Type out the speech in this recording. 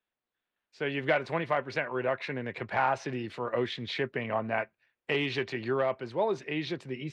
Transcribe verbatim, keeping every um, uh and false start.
So you've got a twenty-five percent reduction in the capacity for ocean shipping on that Asia to Europe, as well as Asia to the East